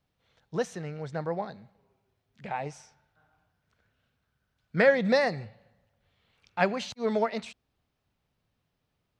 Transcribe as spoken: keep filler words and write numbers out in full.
Listening was number one, guys. Married men, I wish you were more interested